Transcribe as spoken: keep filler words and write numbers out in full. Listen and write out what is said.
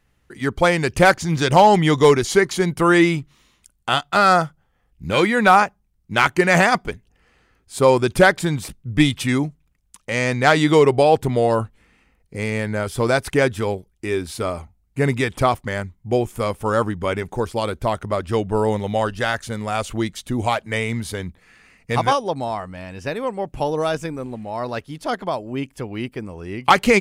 You're playing the Texans at home. You'll go to six and three. Uh-uh. No, you're not. Not going to happen. So the Texans beat you, and now you go to Baltimore, and uh, so that schedule is uh, going to get tough, man, both uh, for everybody. Of course, a lot of talk about Joe Burrow and Lamar Jackson last week's two hot names. And, and how about the, Lamar, man? Is anyone more polarizing than Lamar? Like, you talk about week to week in the league. I can't